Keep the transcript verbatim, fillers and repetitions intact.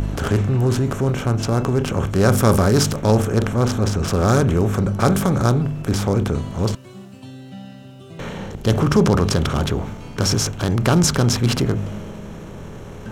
dritten Musikwunsch Hanns-Markowitsch, auch der verweist auf etwas, was das Radio von Anfang an bis heute aus. Der Kulturproduzent Radio, das ist ein ganz, ganz wichtiger